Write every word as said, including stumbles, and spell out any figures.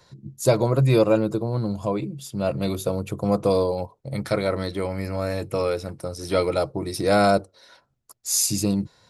Se ha convertido realmente como en un hobby. Pues, me, me gusta mucho como todo, encargarme yo mismo de todo eso. Entonces yo hago la publicidad. Sí, sí,